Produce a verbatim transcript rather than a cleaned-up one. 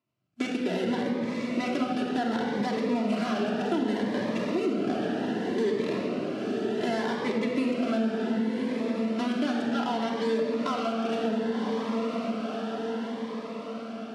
tycker jag. Men jag kan också ställa väldigt många härliga personligheter i det. Att det, det finns som en, en känsla av att vi alla skulle